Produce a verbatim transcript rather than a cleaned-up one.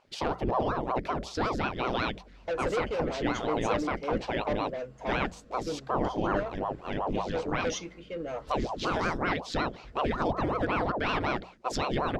Something wrong with the couch says on your leg. That's the score here. This is right. So, all right, so, we'll be hoping with Alabama. So, you want to